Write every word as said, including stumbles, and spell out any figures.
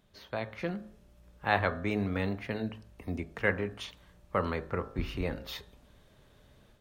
Satisfaction. I have been mentioned in the credits for my proficiency.